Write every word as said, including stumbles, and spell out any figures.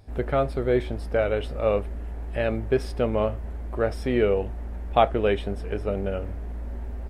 The conservation status of Ambystoma gracile populations is unknown.